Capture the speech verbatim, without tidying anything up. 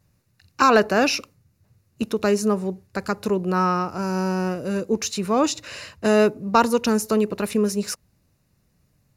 ale też, i tutaj znowu taka trudna e, uczciwość, e, bardzo często nie potrafimy z nich